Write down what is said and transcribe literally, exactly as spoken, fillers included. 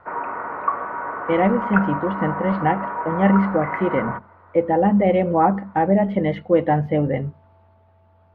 Erabiltzen zituzten tresnak oinarrizkoak ziren, eta landa eremuak aberatsen eskuetan zeuden.